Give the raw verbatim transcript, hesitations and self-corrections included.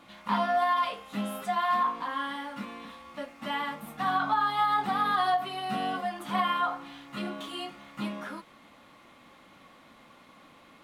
I like your style, but that's not why I love you, and how you keep your cool.